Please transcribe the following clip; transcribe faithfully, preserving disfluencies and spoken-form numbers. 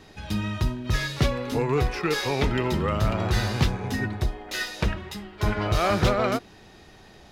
for a trip on your ride. Uh-huh.